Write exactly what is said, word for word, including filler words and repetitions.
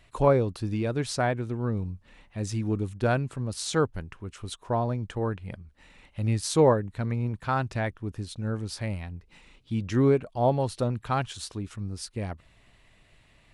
coiled to the other side of the room, as he would have done from a serpent which was crawling toward him, and his sword coming in contact with his nervous hand, he drew it almost unconsciously from the scabbard.